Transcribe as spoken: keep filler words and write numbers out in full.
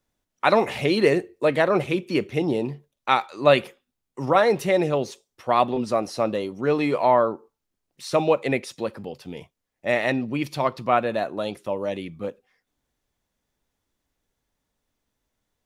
I don't hate it. Like, I don't hate the opinion. Uh, like, Ryan Tannehill's problems on Sunday really are somewhat inexplicable to me. And, and we've talked about it at length already, but